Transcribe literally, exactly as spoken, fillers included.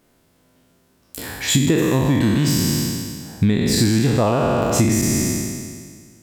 Je suis peut-être un peu utopiste, mais ce que je veux dire par là, c'est que